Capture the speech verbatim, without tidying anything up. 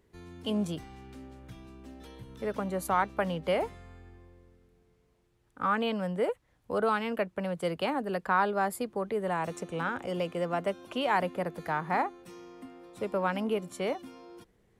இஞ்சி இதை கொஞ்சம் சாட் பண்ணிவிட்டு ஆனியன் வந்து ஒரு ஆனியன் கட் பண்ணி வச்சுருக்கேன், அதில் கால்வாசி போட்டு இதில் அரைச்சிக்கலாம். இதில் இதை வதக்கி அரைக்கிறதுக்காக. ஸோ இப்போ வணங்கிருச்சு.